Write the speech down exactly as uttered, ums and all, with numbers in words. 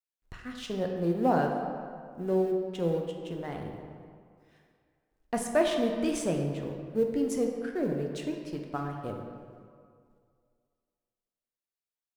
Passionately love Lord George Germain. Especially this angel who had been so cruelly treated by him.